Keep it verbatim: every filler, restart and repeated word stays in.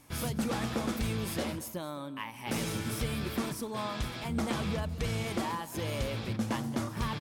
but you are confused and stunned. I haven't seen you for so long, and now you appear as if it had no